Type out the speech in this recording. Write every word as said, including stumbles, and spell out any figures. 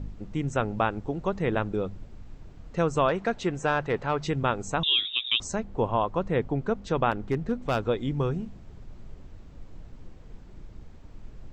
tin rằng bạn cũng có thể làm được. Theo dõi các chuyên gia thể thao trên mạng xã hội, sách của họ có thể cung cấp cho bạn kiến thức và gợi ý mới.